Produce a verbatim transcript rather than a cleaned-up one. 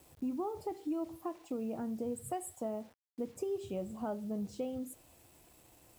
He worked at York factory under his sister Letitia's husband James.